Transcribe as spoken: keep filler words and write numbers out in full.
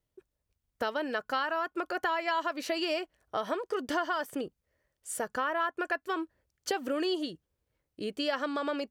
तव नकारात्मकतायाः विषये अहं क्रुद्धः अस्मि, सकारात्मकत्वं च वृणीहि इति अहं मम मित्रम्